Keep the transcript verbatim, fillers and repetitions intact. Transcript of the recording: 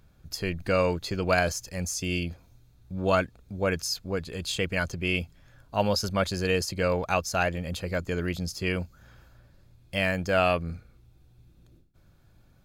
to go to the West and see what what it's what it's shaping out to be, almost as much as it is to go outside and, and check out the other regions too. And um,